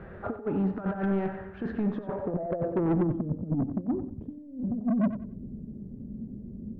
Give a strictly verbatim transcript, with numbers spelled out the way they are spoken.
i zbadanie wszystkich drzew, które rejestrują policją.